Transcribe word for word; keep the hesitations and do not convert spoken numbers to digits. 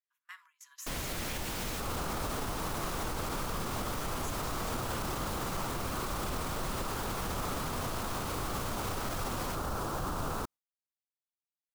memories and